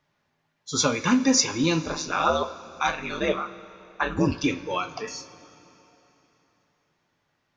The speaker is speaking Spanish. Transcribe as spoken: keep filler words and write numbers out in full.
Sus habitantes se habían trasladado a Río Deva algún tiempo antes.